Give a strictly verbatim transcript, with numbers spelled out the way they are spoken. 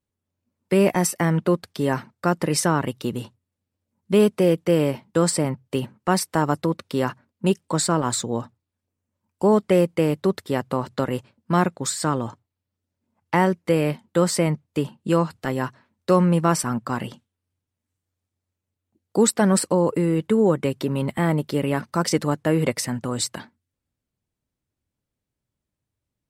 P S M-tutkija Katri Saarikivi. V T T-dosentti vastaava tutkija Mikko Salasuo. K T T-tutkijatohtori Markus Salo. L T-dosentti johtaja Tommi Vasankari. Kustannus Oy Duodekimin äänikirja kaksituhattayhdeksäntoista.